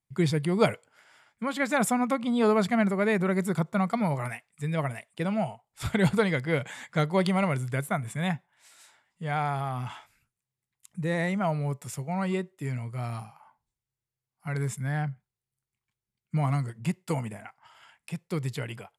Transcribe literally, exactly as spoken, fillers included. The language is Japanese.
びっくりした記憶がある。もしかしたらその時にヨドバシカメラとかでドラケツー買ったのかもわからない。全然わからない。けども、それをとにかく学校が決まるまでずっとやってたんですよね。いやー。で、今思うとそこの家っていうのが、あれですね。もうなんかゲットーみたいな。ゲットーって言っちゃ悪いか。